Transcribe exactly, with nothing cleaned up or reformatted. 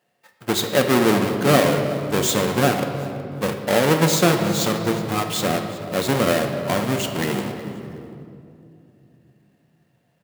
Because everywhere you go, they're sold out. But all of a sudden, something pops up as an ad on your screen